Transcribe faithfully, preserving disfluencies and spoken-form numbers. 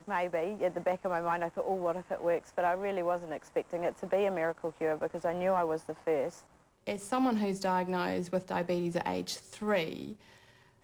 Maybe at the back of my mind I thought, oh, what if it works? But I really wasn't expecting it to be a miracle cure because I knew I was the first. As someone who's diagnosed with diabetes at age three,